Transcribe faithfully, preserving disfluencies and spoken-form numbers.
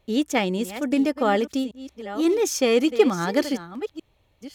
ഈ Chinese ഫുഡിൻറെ quality എന്നെ ശരിക്കും ആകർഷി